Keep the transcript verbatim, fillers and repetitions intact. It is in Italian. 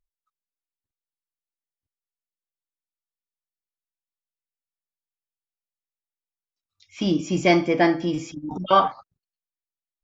Sì, si sente tantissimo, però